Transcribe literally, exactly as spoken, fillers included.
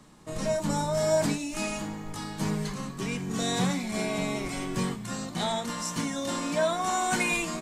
Good morning, with my head, I'm still yawning.